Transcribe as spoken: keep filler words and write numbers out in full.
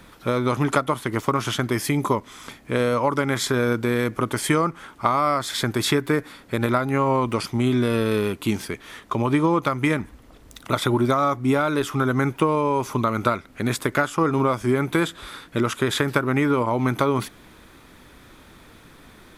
del dos mil catorce, que fueron sesenta y cinco eh, órdenes eh, de protección, a sesenta y siete en el año dos mil quince. Como digo, también la seguridad vial es un elemento fundamental. En este caso, el número de accidentes en los que se ha intervenido ha aumentado un